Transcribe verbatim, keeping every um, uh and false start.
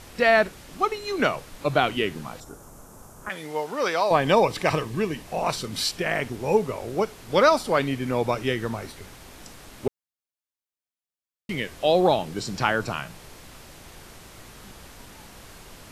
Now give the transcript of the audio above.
Dad, what do you know about Jägermeister? I mean, well, really, all I know is it's got a really awesome stag logo. What what else do I need to know about Jägermeister? Well, you're getting it all wrong this entire time.